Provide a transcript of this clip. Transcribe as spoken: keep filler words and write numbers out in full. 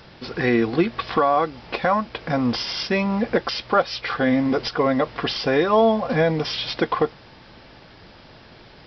A Leapfrog Count and Sing Express train that's going up for sale, and it's just a quick